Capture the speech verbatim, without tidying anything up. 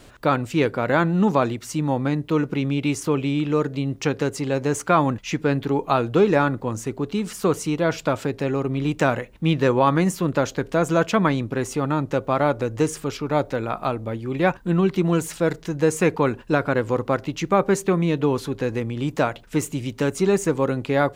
Ca în fiecare an, nu va lipsi momentul primirii soliilor din cetățile de scaun și pentru al doilea an consecutiv sosirea ștafetelor militare. Mii de oameni sunt așteptați la cea mai impresionantă paradă desfășurată la Alba Iulia în ultimul sfert de secol, la care vor participa peste o mie două sute de militari. Festivitățile se vor încheia